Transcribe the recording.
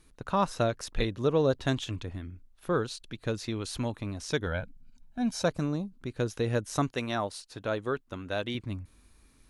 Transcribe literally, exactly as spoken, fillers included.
The Cossacks paid little attention to him, first because he was smoking a cigarette, and secondly because they had something else to divert them that evening.